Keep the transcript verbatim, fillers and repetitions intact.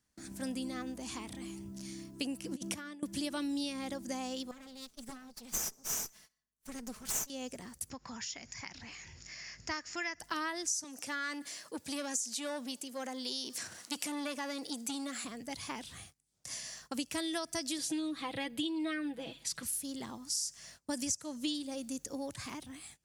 från din ande, Herre. Vi, vi kan uppleva mer av dig i våra liv idag, Jesus. För att du har segrat på korset, Herre. Tack för att allt som kan upplevas jobbigt i våra liv, vi kan lägga den i dina händer, Herre. Och vi kan låta just nu, Herre, din ande ska fylla oss. Och att vi ska vila i ditt ord, Herre.